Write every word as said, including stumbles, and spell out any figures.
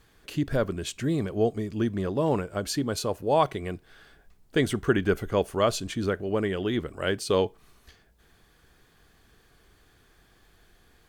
keep having this dream. It won't leave me alone. I see myself walking, and things were pretty difficult for us. And she's like, well, when are you leaving, right? So